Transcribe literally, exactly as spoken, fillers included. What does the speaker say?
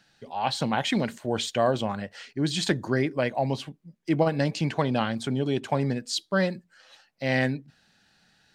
Awesome. I actually went four stars on it. It was just a great, like almost, it went nineteen twenty-nine. So nearly a twenty minute sprint. And